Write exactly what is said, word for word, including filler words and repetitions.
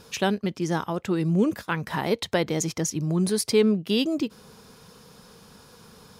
Deutschland mit dieser Autoimmunkrankheit, bei der sich das Immunsystem gegen die